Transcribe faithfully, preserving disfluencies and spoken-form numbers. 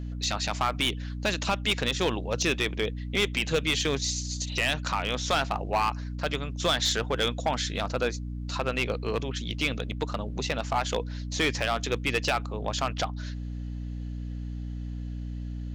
想想发币，但是它币肯定是有逻辑的，对不对？因为比特币是用显卡用算法挖，它就跟钻石或者跟矿石一样，它的它的那个额度是一定的，你不可能无限的发售，所以才让这个币的价格往上涨。